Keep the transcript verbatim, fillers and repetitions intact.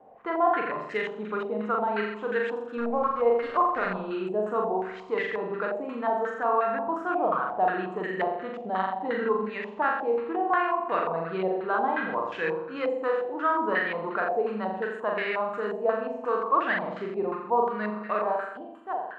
Tematyką ścieżki poświęcona jest przede wszystkim wodzie i ochronie jej zasobów. Ścieżka edukacyjna została wyposażona w tablice dydaktyczne, w tym również takie, które mają formę gier dla najmłodszych. Jest też urządzenie edukacyjne przedstawiające zjawisko tworzenia się wirów wodnych oraz instalacji.